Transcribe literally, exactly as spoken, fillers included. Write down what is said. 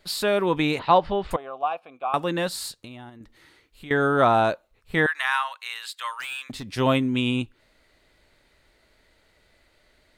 episode will be helpful for your life and godliness. And here, uh, here now is Doreen to join me